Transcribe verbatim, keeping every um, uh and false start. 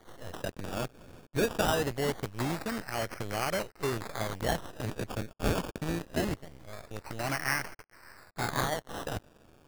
uh, second up. This side of the voice of reason, Alex Serrato, is our guest, and it's an Earth News Anything. Uh, if you want to ask uh, Alex uh,